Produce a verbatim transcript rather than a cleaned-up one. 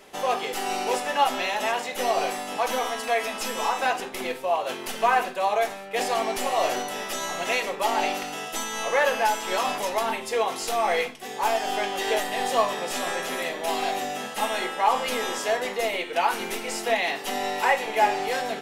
Fuck it. What's been up, man? How's your daughter? My girlfriend's pregnant too. I'm about to be a father. If I have a daughter, guess what I'm gonna call her? I'm gonna name her Bonnie. I read about your Uncle Ronnie too, I'm sorry. I had a friend who cut nips off of something that you didn't want. I know you probably hear this every day, but I'm your biggest fan. I even got you in the